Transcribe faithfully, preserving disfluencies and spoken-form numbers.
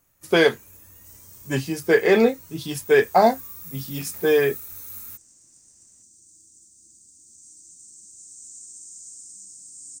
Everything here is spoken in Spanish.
Dijiste, dijiste L, dijiste A, dijiste...